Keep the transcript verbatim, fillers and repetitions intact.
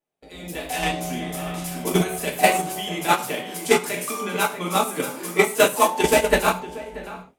In der Entry und du bist der Fest wie die Nacht, ey. Chick trägst du eine Nacken und Maske. Ist das Top, der Fett der Nacht.